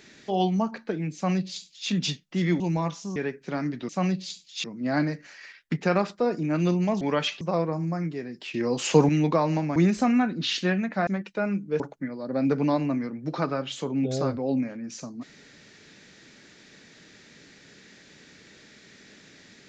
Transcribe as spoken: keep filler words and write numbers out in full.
olmak da insan için ciddi bir umarsız gerektiren bir durum. İnsan için yani bir tarafta inanılmaz uğraşlı davranman gerekiyor. Sorumluluk almaman. Bu insanlar işlerini kaybetmekten ve korkmuyorlar. Ben de bunu anlamıyorum. Bu kadar sorumluluk Evet. sahibi olmayan insanlar.